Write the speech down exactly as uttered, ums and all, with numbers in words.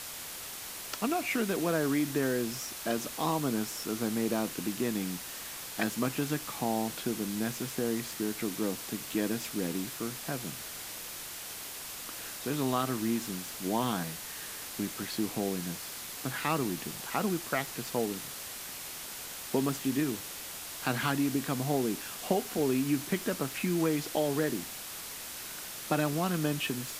I'm not sure that what I read there is as ominous as I made out at the beginning, as much as a call to the necessary spiritual growth to get us ready for heaven. So there's a lot of reasons why we pursue holiness. But how do we do it? How do we practice holiness? What must you do? And how do you become holy? Hopefully, you've picked up a few ways already. But I want to mention